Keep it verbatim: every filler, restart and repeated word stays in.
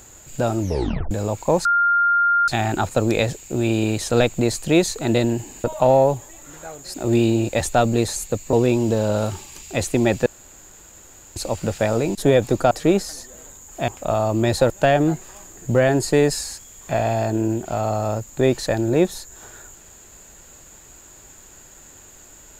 down the locals. And after we we select these trees, and then all we establish the following the estimated of the felling. So we have to cut trees, and, uh, measure them, branches, and uh, twigs and leaves.